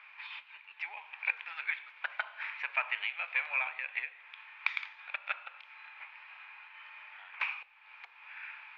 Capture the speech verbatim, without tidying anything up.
Tu vois, c'est pas terrible, fais-moi l'arrière.